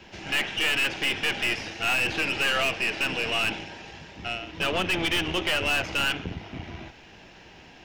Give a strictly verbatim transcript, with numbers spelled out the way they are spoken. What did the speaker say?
next gen S P fifties uh, as soon as they are off the assembly line. Uh, now one thing we didn't look at last time